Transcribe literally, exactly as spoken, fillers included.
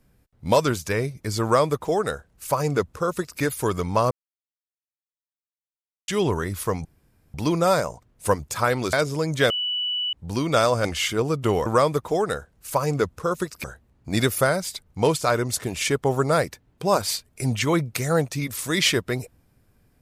Mother's Day is around the corner. Find the perfect gift for the mom. Jewelry from Blue Nile. From timeless dazzling gems. Blue Nile hangs she'll adore. Around the corner. Find the perfect gift. Need it fast? Most items can ship overnight. Plus, enjoy guaranteed free shipping